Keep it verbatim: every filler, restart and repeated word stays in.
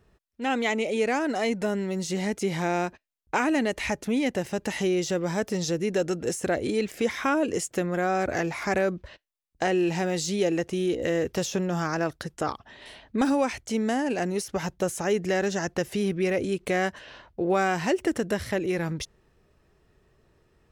نعم، يعني إيران أيضا من جهتها أعلنت حتمية فتح جبهات جديدة ضد إسرائيل في حال استمرار الحرب الهمجية التي تشنها على القطاع. ما هو احتمال أن يصبح التصعيد لا رجعة فيه برأيك، وهل تتدخل إيران؟